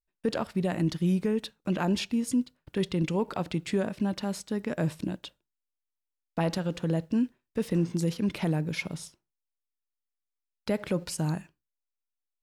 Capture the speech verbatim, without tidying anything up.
wird auch wieder entriegelt und anschließend durch den Druck auf die Türöffnertaste geöffnet. Weitere Toiletten befinden sich im Kellergeschoss. Der Clubsaal.